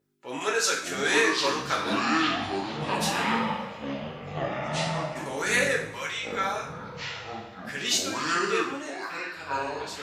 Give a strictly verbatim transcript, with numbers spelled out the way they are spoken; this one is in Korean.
본문에서 교회의 거룩함은 교회의 머리가 그리스도이기 때문에 거룩하다는 것을